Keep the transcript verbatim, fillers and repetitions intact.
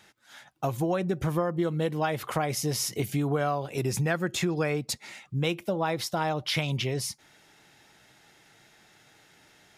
Avoid the proverbial midlife crisis, if you will. It is never too late. Make the lifestyle changes.